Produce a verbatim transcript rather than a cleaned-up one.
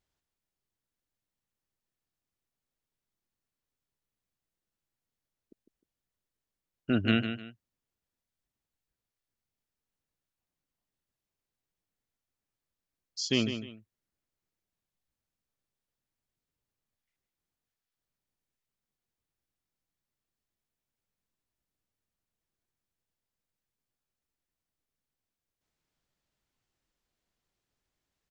Uhum. Uhum. Sim. Sim.